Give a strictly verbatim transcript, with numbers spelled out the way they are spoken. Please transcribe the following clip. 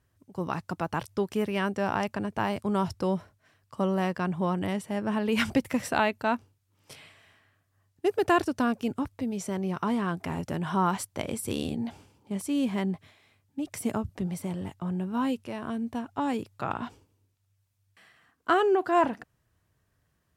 kun vaikkapa tarttuu kirjaan työaikana tai unohtuu kollegan huoneeseen vähän liian pitkäksi aikaa. Nyt me tartutaankin oppimisen ja ajankäytön haasteisiin ja siihen, miksi oppimiselle on vaikea antaa aikaa. Annu Kark.